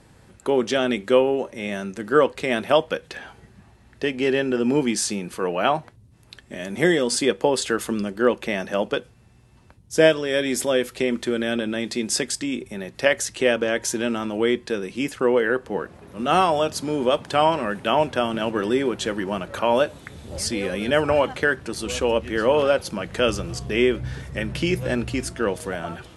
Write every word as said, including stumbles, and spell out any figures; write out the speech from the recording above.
Go Johnny Go, and The Girl Can't Help It. Did get into the movie scene for a while. And here you'll see a poster from The Girl Can't Help It. Sadly, Eddie's life came to an end in nineteen sixty in a taxicab accident on the way to the Heathrow Airport. Well, now let's move uptown or downtown Alberley, whichever you want to call it. See, uh, you never know what characters will show up here. Oh, that's my cousins, Dave and Keith and Keith's girlfriend.